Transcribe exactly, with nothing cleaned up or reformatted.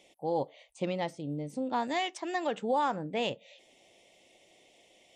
재미날 수 있는 순간을 찾는 걸 좋아하는데